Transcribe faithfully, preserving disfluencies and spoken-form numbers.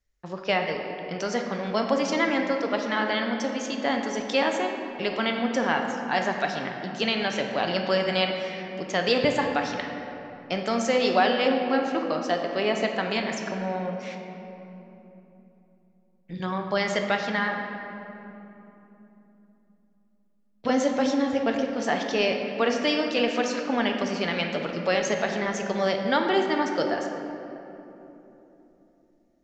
Las búsquedas de Google. Entonces, con un buen posicionamiento, tu página va a tener muchas visitas. Entonces, ¿qué hacen? Le ponen muchos ads a esas páginas. Y tienen, no sé, pues alguien puede tener, pucha, diez de esas páginas. Entonces, igual es un buen flujo. O sea, te puede hacer también, así como... No, pueden ser páginas... Pueden ser páginas de cualquier cosa. Es que, por eso te digo que el esfuerzo es como en el posicionamiento. Porque pueden ser páginas así como de nombres de mascotas.